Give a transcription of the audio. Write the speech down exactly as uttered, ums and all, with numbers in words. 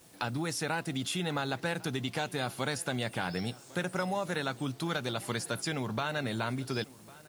a due serate di cinema all'aperto dedicate a Forestami Academy per promuovere la cultura della forestazione urbana nell'ambito del